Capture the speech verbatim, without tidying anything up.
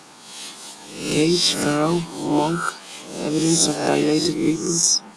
Cage, Pharaoh, Monk, Evidence of Dilated Pupils.